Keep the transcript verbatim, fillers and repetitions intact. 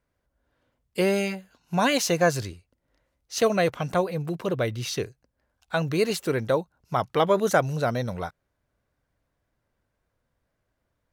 ए, मा एसे गाज्रि! सेवनाय फानथाव एम्बुफोर बायदिसो! आं बे रेस्टुरेन्टाव माब्लाबाबो जामुं जानाय नंला!